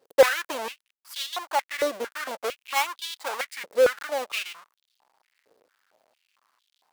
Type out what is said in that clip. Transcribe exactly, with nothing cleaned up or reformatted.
পরে তিনি সেলিম কাতারের বিপরীতে থ্যাংক ইউ চলচ্চিত্রে অভিনয় করেন।